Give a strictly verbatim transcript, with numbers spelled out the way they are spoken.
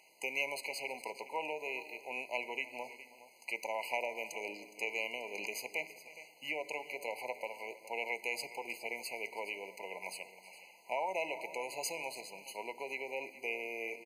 Teníamos que hacer un protocolo, de un algoritmo que trabajara dentro del T D M o del D C P y otro que trabajara para, por R T S por diferencia de código de programación. Ahora lo que todos hacemos es un solo código de, de,